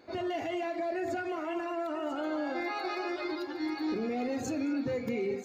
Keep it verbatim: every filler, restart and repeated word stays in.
दिल है अगर जमाना मेरी जिंदगी